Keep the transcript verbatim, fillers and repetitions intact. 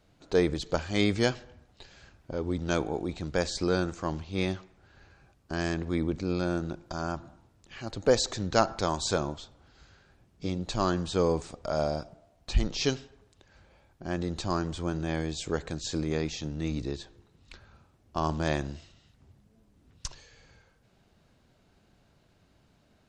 David's behaviour. Uh, we note what we can best learn from here, and we would learn uh, how to best conduct ourselves in times of uh, tension and in times when there is reconciliation needed. Amen.